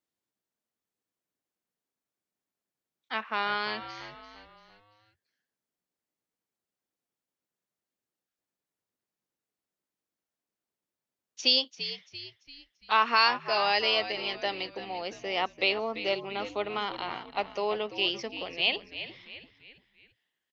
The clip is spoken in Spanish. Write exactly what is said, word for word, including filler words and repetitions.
Ajá. Sí, ajá, cabal, ella tenía también como ese apego de alguna forma a, a todo lo que hizo con él.